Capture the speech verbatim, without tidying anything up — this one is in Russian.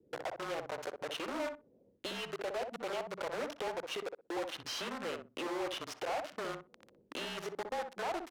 понятно почему, и доказать непонятно кому, кто вообще-то очень сильный и очень страшный, и запугать народ